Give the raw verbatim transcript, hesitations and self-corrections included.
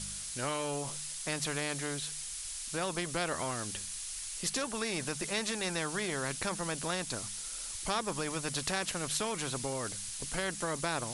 No, answered Andrews. They'll be better armed. He still believed that the engine in their rear had come from Atlanta, probably with a detachment of soldiers aboard, prepared for a battle.